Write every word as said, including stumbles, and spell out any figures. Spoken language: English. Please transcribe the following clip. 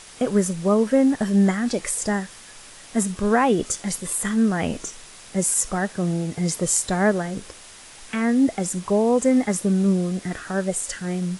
It was woven of magic stuff, as bright as the sunlight, as sparkling as the starlight, and as golden as the moon at harvest time.